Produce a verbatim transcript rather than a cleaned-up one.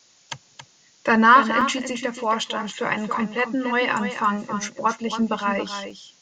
Danach entschied sich der Vorstand für einen kompletten Neuanfang im sportlichen Bereich.